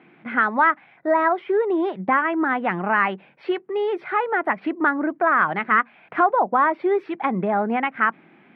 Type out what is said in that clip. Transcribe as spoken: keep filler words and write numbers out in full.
ถามว่าแล้วชื่อนี้ได้มาอย่างไรชิปนี้ใช่มาจากชิปมังหรือเปล่านะคะเขาบอกว่าชื่อชิปแอนด์เดลเนี่ยนะคะ